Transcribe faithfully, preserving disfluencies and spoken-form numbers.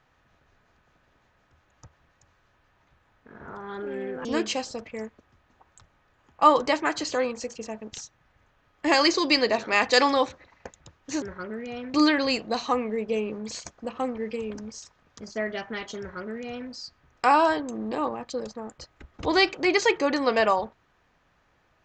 Um, mm, no chests up here. Oh, deathmatch is starting in sixty seconds. At least we'll be in the deathmatch. I don't know if this is in the Hunger Games. Literally the Hunger Games. The Hunger Games. Is there a deathmatch in the Hunger Games? Uh, no, actually, there's not. Well, they they just like go to the middle.